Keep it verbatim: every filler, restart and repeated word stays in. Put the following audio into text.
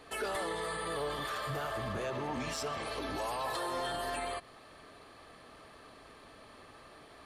Gone, now the memories on the wall.